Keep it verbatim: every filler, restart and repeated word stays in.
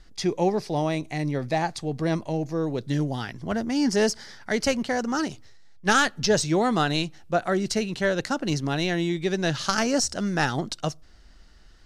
to overflowing, and your vats will brim over with new wine. What it means is, are you taking care of the money? Not just your money, but are you taking care of the company's money? Are you giving the highest amount of